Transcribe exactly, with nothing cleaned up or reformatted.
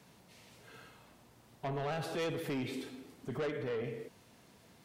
On the last day of the feast, the great day,